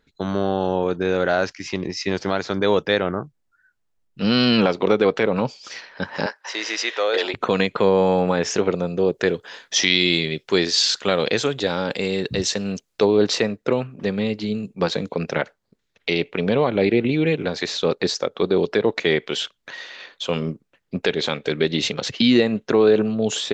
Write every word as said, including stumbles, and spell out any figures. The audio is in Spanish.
como de doradas que si, si no estoy mal son de Botero, ¿no? Mm, las gordas de Botero, ¿no? Sí, sí, sí, todo El eso. icónico maestro Fernando Botero. Sí, pues claro, eso ya eh, es en todo el centro de Medellín. Vas a encontrar eh, primero al aire libre las esto- estatuas de Botero que pues son interesantes, bellísimas. Y dentro del museo